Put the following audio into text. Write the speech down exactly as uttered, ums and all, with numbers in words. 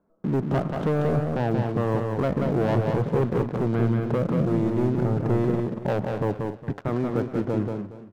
Departure from the flag was also documented within a day of her becoming president.